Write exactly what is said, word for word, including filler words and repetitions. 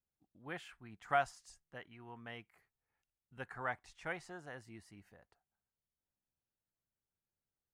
wish, we trust that you will make the correct choices as you see fit.